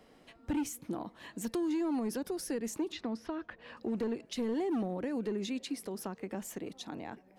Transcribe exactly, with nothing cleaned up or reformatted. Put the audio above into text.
Pristno. Zato uživamo in zato se resnično vsak, udele, če le more, udeleži čisto vsakega srečanja.